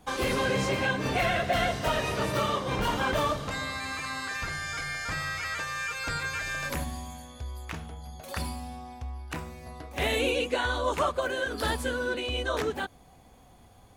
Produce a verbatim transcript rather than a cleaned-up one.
笑顔誇る祭りの歌